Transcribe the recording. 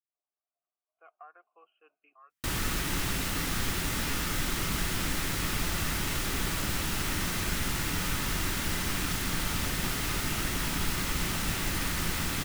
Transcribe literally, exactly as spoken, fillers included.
The article should be